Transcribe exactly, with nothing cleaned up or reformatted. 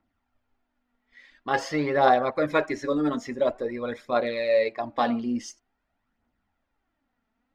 Ma sì, dai, ma qua infatti secondo me non si tratta di voler fare i campanilisti.